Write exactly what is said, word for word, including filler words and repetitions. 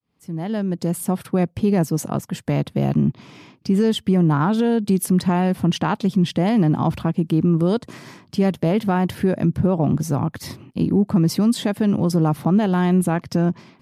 mit der Software Pegasus ausgespäht werden. Diese Spionage, die zum Teil von staatlichen Stellen in Auftrag gegeben wird, die hat weltweit für Empörung gesorgt. E U-Kommissionschefin Ursula von der Leyen sagte,